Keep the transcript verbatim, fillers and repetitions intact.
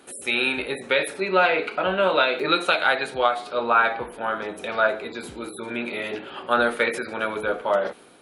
scene. It's basically like, I don't know, like it looks like I just watched a live performance and like it just was zooming in on their faces when it was their part.